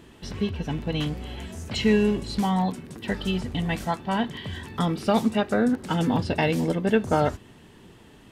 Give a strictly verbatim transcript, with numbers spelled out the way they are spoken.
because I'm putting two small turkeys in my crock pot. Um, salt and pepper. I'm also adding a little bit of garlic.